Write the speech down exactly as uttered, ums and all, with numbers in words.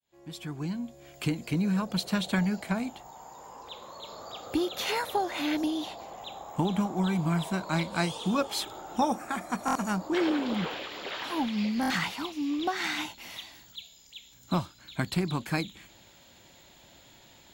Mister Wind, can, can you help us test our new kite? Be careful, Hammy. Oh, don't worry, Martha. I, I, whoops. Oh, ha, ha, ha, whee. Oh, my, oh, my. Oh, our table kite